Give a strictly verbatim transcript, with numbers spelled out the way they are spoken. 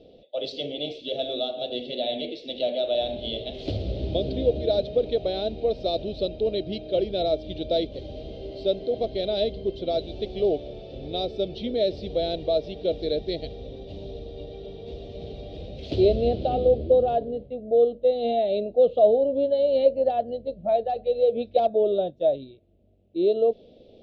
और इसके मीनिंग्स जो है लुगात में देखे जाएंगे किसने क्या क्या बयान किए हैं। मंत्री ओपी राजभर के बयान पर साधु संतों ने भी कड़ी नाराजगी जताई है। संतों का कहना है कि कुछ राजनीतिक लोग नासमझी में ऐसी बयानबाजी करते रहते हैं। ये नेता लोग तो राजनीतिक बोलते हैं, इनको शऊर भी नहीं है कि राजनीतिक फायदा के लिए भी क्या बोलना चाहिए। ये लोग